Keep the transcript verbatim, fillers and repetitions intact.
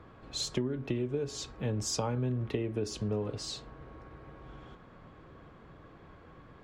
Stuart Davis and Simon Davis Millis.